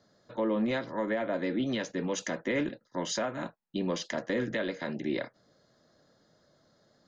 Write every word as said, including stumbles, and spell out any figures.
Colonial rodeada de viñas de moscatel, rosada y moscatel de Alejandría.